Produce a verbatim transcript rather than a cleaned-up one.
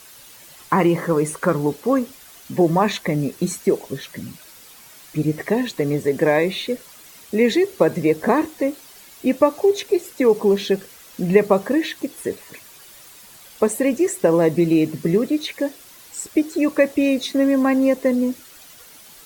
ореховой скорлупой, бумажками и стеклышками. Перед каждым из играющих лежит по две карты и по кучке стеклышек для покрышки цифр. Посреди стола белеет блюдечко с пятью копеечными монетами.